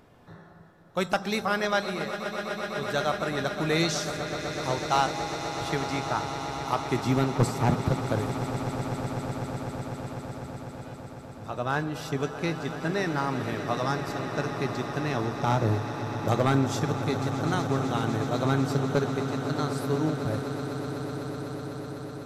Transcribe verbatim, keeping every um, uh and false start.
कोई तकलीफ आने वाली है उस जगह पर ये लकुलेश अवतार शिव जी का आपके जीवन को सार्थक करे। भगवान शिव के जितने नाम हैं, भगवान शंकर के जितने अवतार हैं, भगवान शिव के जितना गुणगान है, भगवान शंकर के जितना स्वरूप है,